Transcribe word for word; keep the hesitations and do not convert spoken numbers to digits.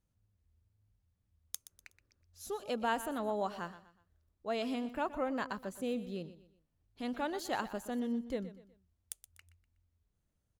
So ebaasa na wɔwɔ ha. Wɔyɛ henkra koro na afasa ebien. Henkra no hyɛ afasa no ntam.